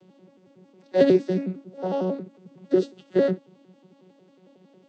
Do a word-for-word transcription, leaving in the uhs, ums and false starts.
anything, um, just, yeah.